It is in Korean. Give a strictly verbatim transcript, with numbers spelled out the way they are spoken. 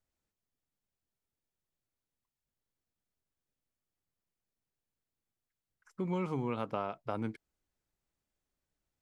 흐물흐물하다 나는